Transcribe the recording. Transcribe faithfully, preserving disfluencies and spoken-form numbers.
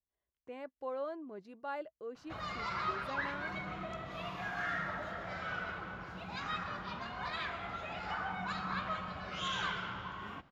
तें पळोवन म्हजी बायल अशी फुल्ली जाणा.